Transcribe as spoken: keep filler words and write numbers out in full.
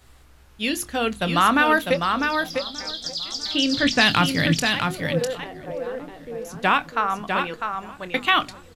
Use code the Use Mom code Hour the Mom Hour fifteen percent off your percent off your entire dot com dot com when you account.